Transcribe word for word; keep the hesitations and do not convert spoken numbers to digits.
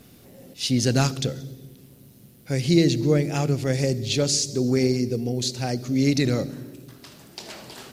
She's a doctor. Her hair is growing out of her head just the way the Most High created her.